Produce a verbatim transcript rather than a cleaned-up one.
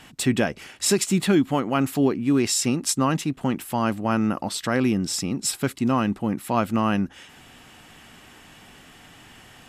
today. sixty-two point one four U S cents, ninety point five one Australian cents, fifty-nine point five nine